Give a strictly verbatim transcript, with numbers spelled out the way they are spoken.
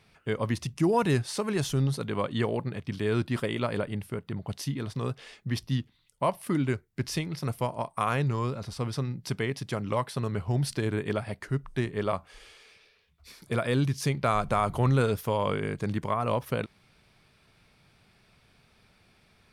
Og hvis de gjorde det, så ville jeg synes, at det var i orden, at de lavede de regler, eller indførte demokrati, eller sådan noget. Hvis de opfyldte betingelserne for at eje noget, altså så er vi sådan tilbage til John Locke, sådan noget med homesteade, eller have købt det, eller, eller alle de ting, der, der er grundlaget for øh, den liberale opfattelse.